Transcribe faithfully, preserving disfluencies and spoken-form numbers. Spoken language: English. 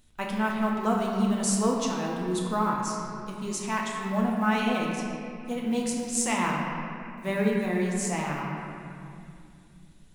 I cannot help loving even a slow child who is cross, if he is hatched from one of my eggs, yet it makes me sad, very, very sad.